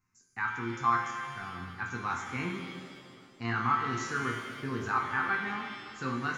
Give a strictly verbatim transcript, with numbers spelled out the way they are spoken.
after we talked um, after the last game, and I'm not really sure where Billy's out at right now. So unless